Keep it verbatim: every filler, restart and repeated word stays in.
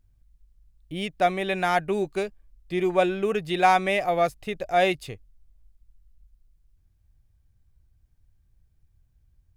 ई तमिलनाडुक तिरुवल्लुर जिलामे अवस्थित अछि।